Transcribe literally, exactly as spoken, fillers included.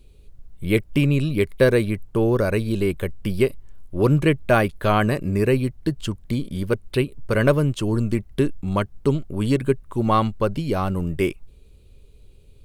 எட்டினில் எட்டறையிட்டோர் அறையிலே கட்டிய ஒன்றெட்டாய்க் காண நிரையிட்டுச் சுட்டி இவற்றை பிரணவஞ் சூழ்ந்திட்டு மட்டும் உயிர்கட்குமாம்பதி யானுண்டே.